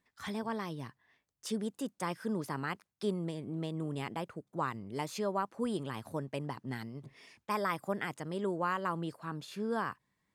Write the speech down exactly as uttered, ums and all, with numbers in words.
เขาเรียกว่าอะไรอ่ะชีวิตจิตใจคือหนูสามารถกินเมนูเนี้ยได้ทุกวันและเชื่อว่าผู้หญิงหลายคนเป็นแบบนั้นแต่หลายคนอาจจะไม่รู้ว่าเรามีความเชื่อ